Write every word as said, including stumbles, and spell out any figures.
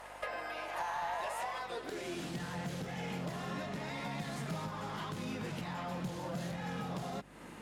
Let's have a great night on the dance floor. I'll be the cowboy.